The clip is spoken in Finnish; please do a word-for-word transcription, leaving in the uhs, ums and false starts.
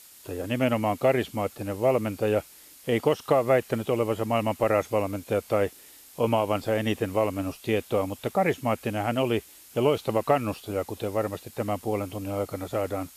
Ja nimenomaan karismaattinen valmentaja, ei koskaan väittänyt olevansa maailman paras valmentaja tai omaavansa eniten valmennustietoa, mutta karismaattinen hän oli ja loistava kannustaja, kuten varmasti tämän puolen tunnin aikana saadaan